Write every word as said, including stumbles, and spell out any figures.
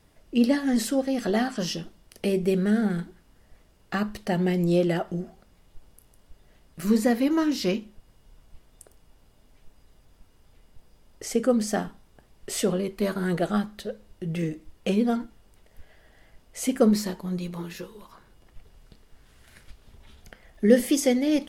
Il a un sourire large et des mains aptes à manier la houe. Vous avez mangé? C'est comme ça, sur les terres ingrates du Hénin, c'est comme ça qu'on dit bonjour. Le fils aîné est